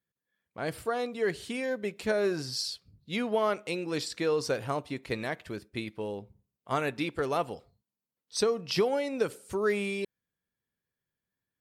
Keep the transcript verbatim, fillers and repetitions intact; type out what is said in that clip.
My friend, you're here because you want English skills that help you connect with people on a deeper level. So join the free